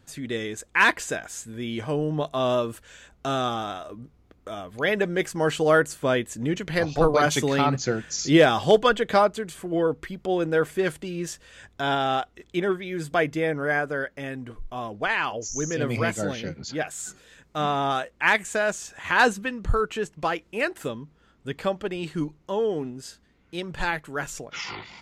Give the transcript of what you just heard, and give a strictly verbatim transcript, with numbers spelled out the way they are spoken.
two days, Access, the home of uh, uh, random mixed martial arts fights, New Japan Pro Wrestling. Concerts. Yeah, a whole bunch of concerts for people in their fifties, uh, interviews by Dan Rather, and uh, wow, Women Sammy of Wrestling. Yes. Uh, Access has been purchased by Anthem, the company who owns Impact Wrestling.